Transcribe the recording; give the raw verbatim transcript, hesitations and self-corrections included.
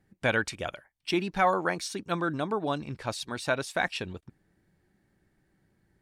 better together. J D Power ranks Sleep Number number one in customer satisfaction with